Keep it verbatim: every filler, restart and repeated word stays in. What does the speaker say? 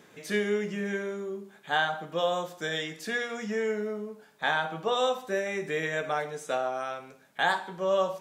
To you, happy birthday to you, happy birthday dear Magnusson, happy birthday.